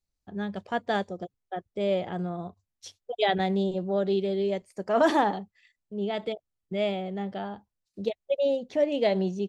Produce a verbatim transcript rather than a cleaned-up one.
なんかパターとか使って、あの、ちっこい穴にボール入れるやつとかは苦手で、なんか逆に距離が短